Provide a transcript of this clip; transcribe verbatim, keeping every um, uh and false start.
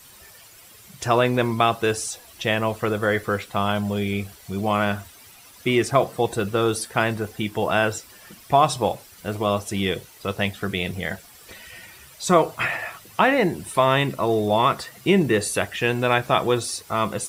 telling them about this channel for the very first time. We we want to be as helpful to those kinds of people as possible, as well as to you. So thanks for being here. So I didn't find a lot in this section that I thought was um,